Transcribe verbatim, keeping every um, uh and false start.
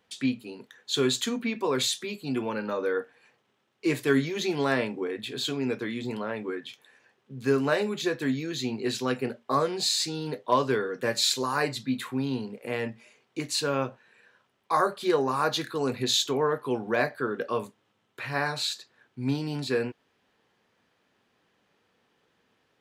speaking. So as two people are speaking to one another, if they're using language, assuming that they're using language, the language that they're using is like an unseen other that slides between, and it's a archaeological and historical record of past meanings and